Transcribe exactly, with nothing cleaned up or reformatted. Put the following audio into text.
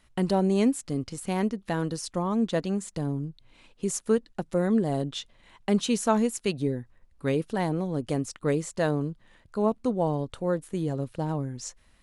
and on the instant his hand had found a strong jutting stone, his foot a firm ledge, and she saw his figure, grey flannel against grey stone, go up the wall towards the yellow flowers.